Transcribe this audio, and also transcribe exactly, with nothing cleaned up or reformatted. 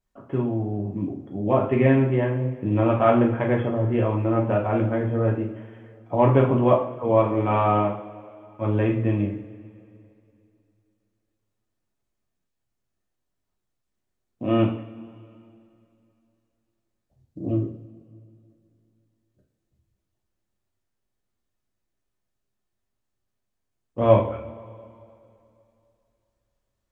وقت و- ووقت جامد يعني في إن أنا أتعلم حاجة شبه دي، أو إن أنا أبدأ أتعلم حاجة شبه دي. الحوار بياخد وقت ولا ولا إيه الدنيا؟ مم. مم. اه.